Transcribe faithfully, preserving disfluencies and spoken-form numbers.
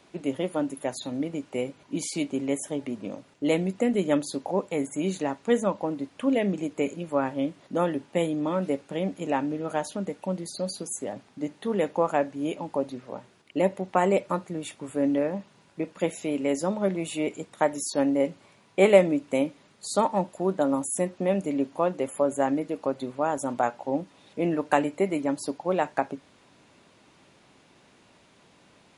des revendications militaires issues de l'ex-rébellion. Les mutins de Yamoussoukro exigent la prise en compte de tous les militaires ivoiriens dans le paiement des primes et l'amélioration des conditions sociales de tous les corps habillés en Côte d'Ivoire. Les pourparlers entre le gouverneur, le préfet, les hommes religieux et traditionnels et les mutins sont en cours dans l'enceinte même de l'école des forces armées de Côte d'Ivoire à Zambakro, une localité de Yamoussoukro, la capitale.